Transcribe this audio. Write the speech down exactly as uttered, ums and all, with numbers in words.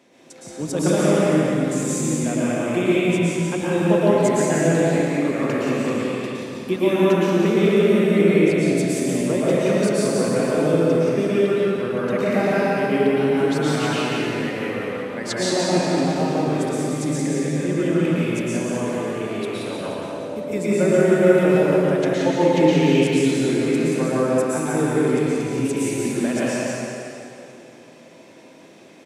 Once I come out, games and football in order to make games consisting of right choices for favorite, protect that, and your smash. I It is very, very important that your football games